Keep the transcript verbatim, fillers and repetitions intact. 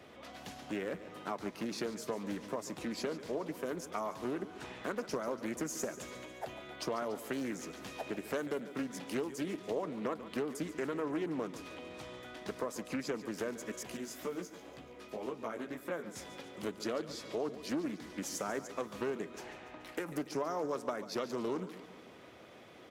Here, applications from the prosecution or defense are heard and the trial date is set. Trial phase. The defendant pleads guilty or not guilty in an arraignment. The prosecution presents its case first, followed by the defense. The judge or jury decides a verdict. If the trial was by judge alone,